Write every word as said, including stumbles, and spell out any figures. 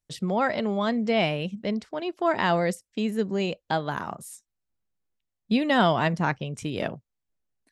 more in one day than twenty-four hours feasibly allows. You know I'm talking to you.